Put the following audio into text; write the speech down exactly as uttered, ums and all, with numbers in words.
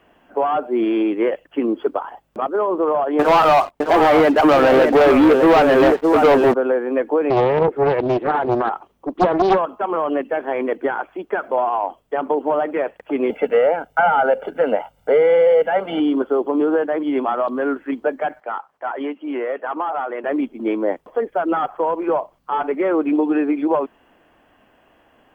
သွားစီတဲ့အချင်းဖြစ်ပါတယ်။ဘာဖြစ်လို့ဆိုတော့အရင်ကတော့ထောက်ခံရေးတက်မလို့လည်းကွဲပြီးအစိုးရနဲ့လည်းအစိုးရကိုယ်လည်းနဲ့ကွဲနေတယ်ဆိုတဲ့အနေအထားအမှာခုပြန်ပြီးတော့တက်မလို့နဲ့တက်ခိုင်းနဲ့ပြန်အစီကတ်သွားအောင်ပြန်ပုံဖော်လိုက်တဲ့အခြေအနေဖြစ်တယ်။အဲ့ဒါလည်းဖြစ်တဲ့လေ။ဘယ်တိုင်းပြည်မဆိုဖွံ့ဖြိုးဆဲတိုင်းပြည်တွေမှာတော့ military backup ကဒါအရေးကြီးတယ်။ဒါမှသာလည်းတိုင်းပြည်တည်ငြိမ်မယ်။စိတ်ဆန္ဒဆောပြီးတော့အာတကယ်ကိုဒီမိုကရေစီလူပေါ